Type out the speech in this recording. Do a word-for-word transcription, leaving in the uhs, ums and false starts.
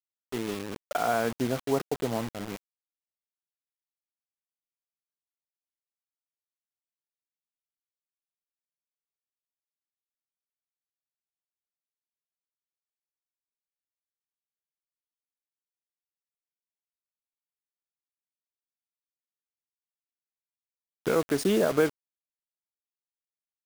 Eh, ah, llegué a jugar Pokémon también. Creo que sí, a ver.